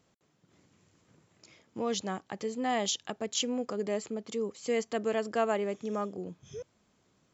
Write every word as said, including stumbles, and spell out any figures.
можно а ты знаешь а почему когда я смотрю все я с тобой разговаривать не могу